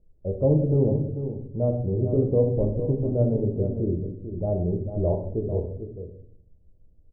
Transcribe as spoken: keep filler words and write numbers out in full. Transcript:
అకౌంట్ను నా స్నేహితులతో పంచుకుంటున్నానని తెలిసి దాన్ని లాక్ చేశాను.